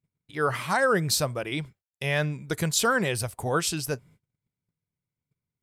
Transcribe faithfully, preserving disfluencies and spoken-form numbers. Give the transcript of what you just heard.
you're hiring somebody, and the concern is, of course, is that